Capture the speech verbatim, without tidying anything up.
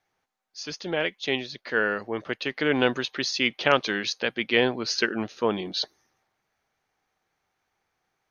Systematic changes occur when particular numbers precede counters that begin with certain phonemes.